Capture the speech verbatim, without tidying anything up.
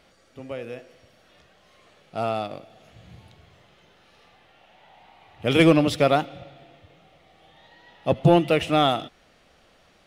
ತುಂಬ ಇದೆ. ಎಲ್ರಿಗೂ ನಮಸ್ಕಾರ. ಅಪ್ಪು ಅಂದ ತಕ್ಷಣ